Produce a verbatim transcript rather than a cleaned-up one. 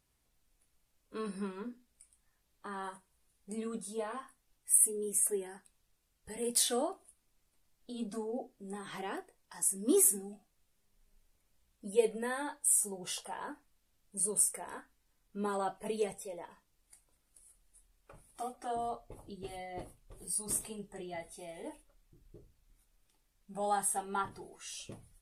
Uh-huh. A ľudia si myslia, prečo idú na hrad a zmiznú. Jedna slúžka, Zuzka, mala priateľa. Toto je Zuzkin priateľ. Volá sa Matúš.